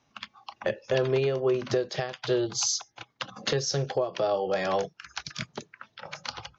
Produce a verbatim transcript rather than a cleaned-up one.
immediately detected ThyssenKrupp L L.